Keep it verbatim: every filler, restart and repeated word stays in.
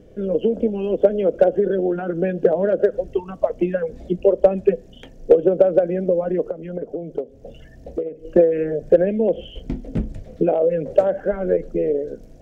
en los últimos dos años casi regularmente. Ahora se juntó una partida importante, por eso están saliendo varios camiones juntos. Este, tenemos la ventaja de que